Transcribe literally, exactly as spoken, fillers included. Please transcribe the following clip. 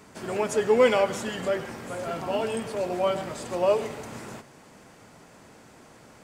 You know, once they go in, obviously you make uh, volume, so all the wine's going to spill out.